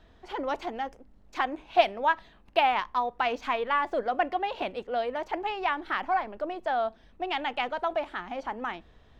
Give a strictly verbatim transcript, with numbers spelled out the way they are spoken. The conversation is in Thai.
ฉันว่าฉันนะฉันเห็นว่าแกเอาไปใช้ล่าสุดแล้วมันก็ไม่เห็นอีกเลยแล้วฉันพยายามหาเท่าไหร่มันก็ไม่เจอไม่งั้นนะแกก็ต้องไปหาให้ฉันใหม่